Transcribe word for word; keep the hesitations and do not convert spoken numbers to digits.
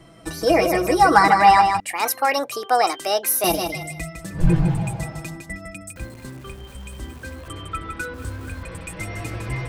Here is a real monorail, transporting people in a big city.